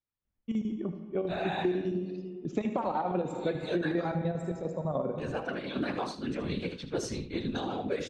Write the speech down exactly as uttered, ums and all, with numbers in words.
E eu, eu fiquei sem palavras para descrever a minha sensação na hora. Exatamente. O negócio do John Wick é que, tipo assim, ele não é um best